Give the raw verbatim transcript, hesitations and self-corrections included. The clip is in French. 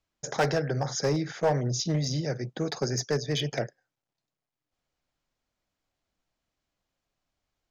L'astragale de Marseille forme une synusie avec d'autres espèces végétales.